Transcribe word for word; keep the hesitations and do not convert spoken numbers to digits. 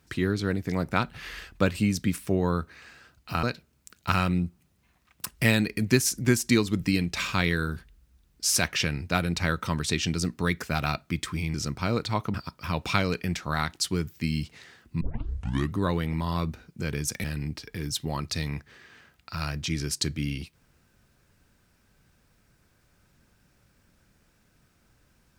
peers or anything like that, but he's before uh, um, and this this deals with the entire section. That entire conversation doesn't break that up between Jesus and Pilate. Talk about how Pilate interacts with the growing mob that is and is wanting uh, Jesus to be